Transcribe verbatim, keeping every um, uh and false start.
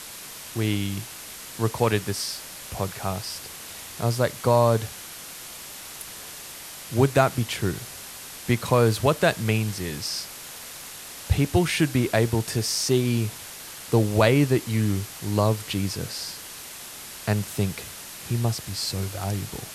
we recorded this podcast. I was like, God, would that be true? Because what that means is people should be able to see the way that you love Jesus and think, he must be so valuable.